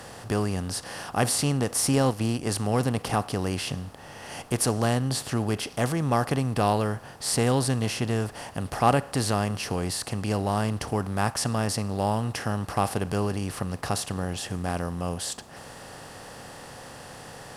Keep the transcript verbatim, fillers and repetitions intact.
billions, I've seen that C L V is more than a calculation. It's a lens through which every marketing dollar, sales initiative, and product design choice can be aligned toward maximizing long-term profitability from the customers who matter most.